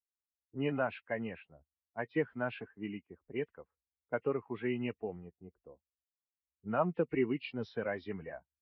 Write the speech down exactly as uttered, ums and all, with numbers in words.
Не наш, конечно, а тех наших великих предков, которых уже и не помнит никто. Нам-то привычна сыра земля,